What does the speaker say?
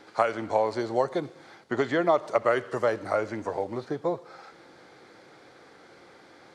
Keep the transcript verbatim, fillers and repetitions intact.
housing policy is working, because you're not about providing housing for homeless people.